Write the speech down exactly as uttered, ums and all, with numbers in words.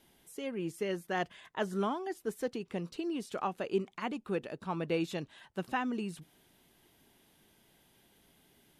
Seri says that as long as the city continues to offer inadequate accommodation, the families